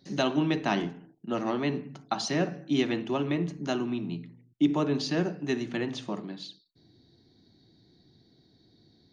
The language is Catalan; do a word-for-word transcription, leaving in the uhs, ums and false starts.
d'algun metall, normalment acer i eventualment d'alumini, i poden ser de diferents formes.